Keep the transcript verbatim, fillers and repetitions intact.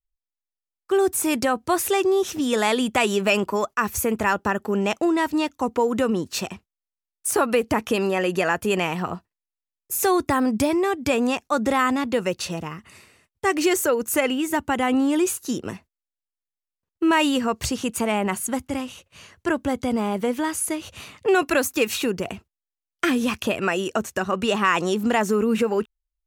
Kluci do poslední chvíle lítají venku a v Central Parku neúnavně kopou do míče. Co by taky měli dělat jiného? Jsou tam dennodenně od rána do večera, takže jsou celý zapadaní listím. Mají ho přichycené na svetrech, propletené ve vlasech, no prostě všude. A jaké mají od toho běhání v mrazu růžovou